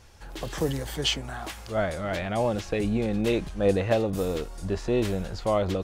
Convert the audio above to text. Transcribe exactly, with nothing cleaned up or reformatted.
are pretty official now. Right, right. And I want to say you and Nick made a hell of a decision as far as